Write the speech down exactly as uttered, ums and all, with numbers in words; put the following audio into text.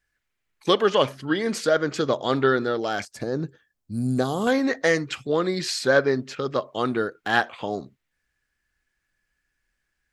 Clippers are three and seven to the under in their last ten, nine and twenty-seven to the under at home.